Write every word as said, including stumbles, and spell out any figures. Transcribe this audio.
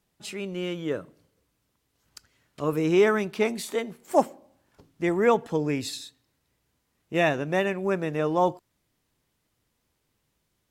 country near you. Over here in Kingston, phew, they're real police. Yeah, the men and women, they're local.